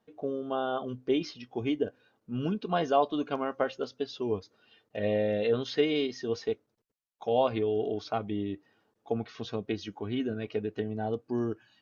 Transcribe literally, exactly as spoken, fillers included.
com uma, um pace de corrida muito mais alto do que a maior parte das pessoas. É, eu não sei se você corre ou, ou sabe como que funciona o pace de corrida, né, que é determinado por